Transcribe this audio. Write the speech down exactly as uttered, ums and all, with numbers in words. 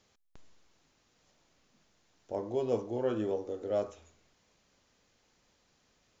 погода в городе волгоград